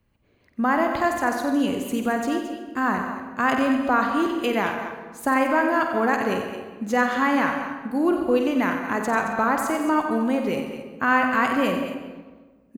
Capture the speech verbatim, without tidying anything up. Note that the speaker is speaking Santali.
ᱢᱟᱨᱟᱴᱷᱟ ᱥᱟᱥᱚᱱᱤᱭᱟᱹ ᱥᱤᱵᱟᱡᱤ ᱟᱨ ᱟᱡᱨᱮᱱ ᱯᱟᱹᱦᱤᱞ ᱮᱨᱟ ᱥᱟᱭᱵᱟᱝᱼᱟᱜ ᱚᱲᱟᱜ ᱨᱮ, ᱡᱟᱦᱟᱸᱭᱟᱜ ᱜᱩᱨ ᱦᱩᱭ ᱞᱮᱱᱟ ᱟᱡᱟᱜ ᱵᱟᱨ ᱥᱮᱨᱢᱟ ᱩᱢᱮᱨ ᱨᱮ ᱟᱨ ᱟᱡᱨᱮᱱ